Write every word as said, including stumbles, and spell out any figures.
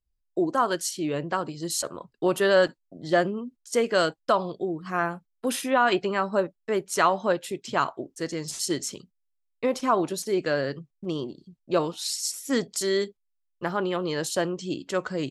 武道的起源到底是什么。我觉得人这个动物它不需要一定要会被教会去跳舞这件事情，因为跳舞就是一个你有四肢，然后你有你的身体就可以